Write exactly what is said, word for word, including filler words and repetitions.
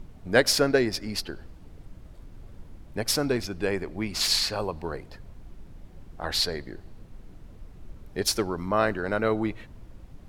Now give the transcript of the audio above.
Next Sunday is Easter. Next Sunday is the day that we celebrate our Savior. It's the reminder, and I know we